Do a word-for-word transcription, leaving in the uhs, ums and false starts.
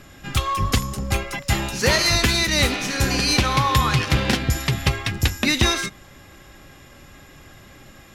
Say you need him to lean on. You just